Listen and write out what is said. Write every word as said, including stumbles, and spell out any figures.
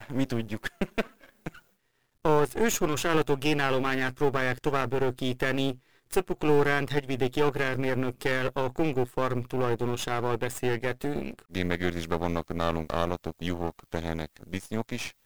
Mi tudjuk. Az őshonos állatok génállományát próbálják tovább örökíteni. Cepuko Lóránt hegyvidéki agrármérnökkel, a Kongó Farm tulajdonosával beszélgetünk. Génmegőrzésben vannak nálunk állatok, juhok, tehenek, disznók is.